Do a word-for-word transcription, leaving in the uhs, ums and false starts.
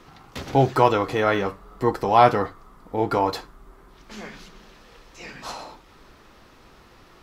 Oh god, okay, I uh, broke the ladder. Oh god.